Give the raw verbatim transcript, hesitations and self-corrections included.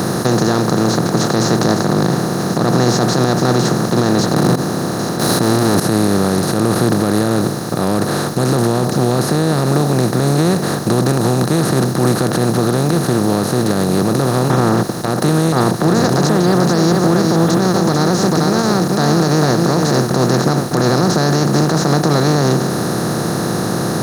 का इंतज़ाम कर लूँ सब कुछ, कैसे क्या करना है, और अपने हिसाब से मैं अपना भी छुट्टी मैनेज कर लूँ। ऐसे ही है भाई, चलो फिर बढ़िया। और मतलब वहाँ वहाँ से हम लोग निकलेंगे, दो दिन घूम के फिर पुरी का ट्रेन पकड़ेंगे, फिर वहाँ से जाएंगे। मतलब हम रात में पूरे। अच्छा ये बताइए, पूरे पहुँचने में बनारस से बनाना टाइम लगेगा अप्रॉक्स? तो देखना पड़ेगा ना, शायद एक दिन का समय तो लगेगा ही।